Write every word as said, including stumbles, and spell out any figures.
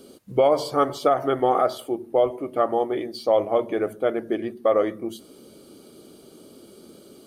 باز هم سهم ما از فوتبال تو تمام این سالها گرفتن بلیط برای دوست